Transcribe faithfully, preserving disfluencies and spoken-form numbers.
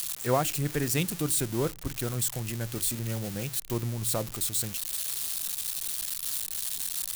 Eu acho que representa o torcedor, porque eu não escondi minha torcida em nenhum momento. Todo mundo sabe que eu sou santista.